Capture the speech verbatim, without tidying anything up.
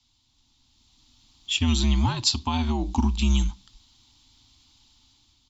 Чем занимается Павел Грудинин?